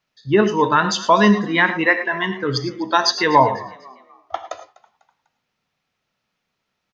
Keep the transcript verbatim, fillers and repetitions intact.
I els votants poden triar directament els diputats que volen.